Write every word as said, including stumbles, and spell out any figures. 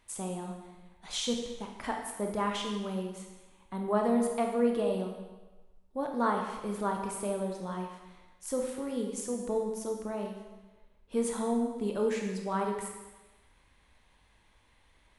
Sail, a ship that cuts the dashing waves and weathers every gale. What life is like a sailor's life, so free, so bold, so brave? His home, the ocean's wide expanse.